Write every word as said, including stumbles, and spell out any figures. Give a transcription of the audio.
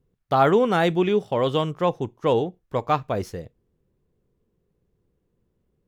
তাৰো নাই বুলিও ষড়যন্ত্ৰ সূত্ৰও প্ৰকাশ পাইছে